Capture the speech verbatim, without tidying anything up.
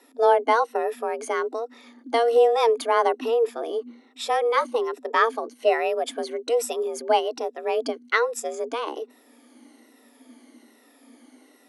Lord Belpher, for example, though he limped rather painfully, showed nothing of the baffled fury which was reducing his weight at the rate of ounces a day.